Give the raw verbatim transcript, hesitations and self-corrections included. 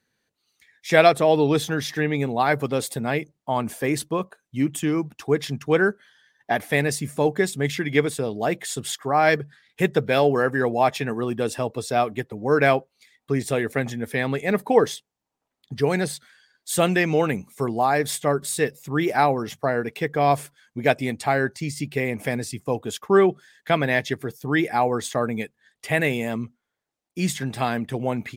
Shout out to all the listeners streaming in live with us tonight on Facebook, YouTube, Twitch, and Twitter at Fantasy Focus. Make sure to give us a like, subscribe, hit the bell wherever you're watching. It really does help us out. Get the word out. Please tell your friends and your family. And of course, join us Sunday morning for live start sit three hours prior to kickoff. We got the entire T C K and Fantasy Focus crew coming at you for three hours starting at ten a.m. Eastern time to one p.m.